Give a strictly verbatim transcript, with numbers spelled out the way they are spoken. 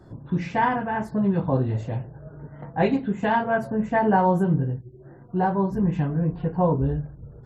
تو شهر بحث کنیم یا خارج از شهر؟ اگه تو شهر بحث کنیم، شهر لوازم داره، لوازمش هم ببین کتابه،